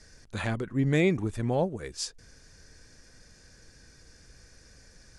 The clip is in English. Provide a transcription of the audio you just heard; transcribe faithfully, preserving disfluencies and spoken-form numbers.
The habit remained with him always.